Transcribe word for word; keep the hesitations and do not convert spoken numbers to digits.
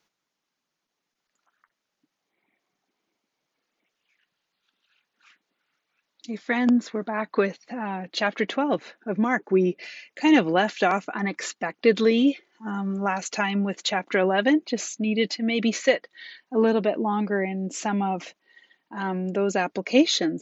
Hey friends, we're back with uh, chapter twelve of Mark. We kind of left off unexpectedly um, last time with chapter eleven, just needed to maybe sit a little bit longer in some of um, those applications.